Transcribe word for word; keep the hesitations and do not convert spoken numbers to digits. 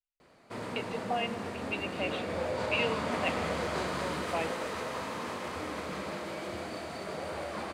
It defines the communication field connected to all devices.